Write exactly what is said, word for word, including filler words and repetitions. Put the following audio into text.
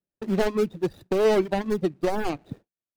You don't need to despair. You don't need to doubt.